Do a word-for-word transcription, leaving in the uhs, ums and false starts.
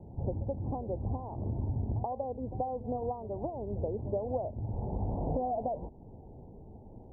for six hundred pounds. Although these bells no longer ring, they still work. So about